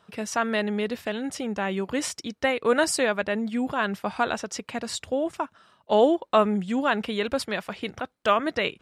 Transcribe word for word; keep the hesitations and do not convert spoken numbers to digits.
kan sammen med Annemette Fallentin, der er jurist, i dag undersøger, hvordan juraen forholder sig til katastrofer, og om juraen kan hjælpe os med at forhindre dommedag.